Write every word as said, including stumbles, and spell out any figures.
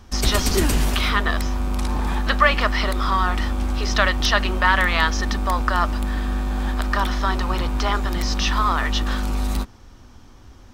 It's just Kenneth. The breakup hit him hard. He started chugging battery acid to bulk up. I've got to find a way to dampen his charge.